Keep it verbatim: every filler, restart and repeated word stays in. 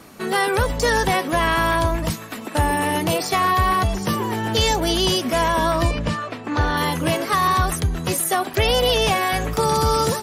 The roof to the ground, furnish ups, here we go. My greenhouse is so pretty and cool.